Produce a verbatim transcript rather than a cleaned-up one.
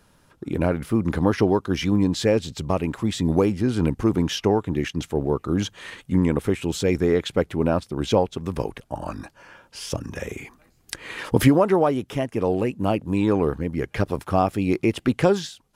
The United Food and Commercial Workers Union says it's about increasing wages and improving store conditions for workers. Union officials say they expect to announce the results of the vote on Sunday. Well, if you wonder why you can't get a late-night meal or maybe a cup of coffee, it's because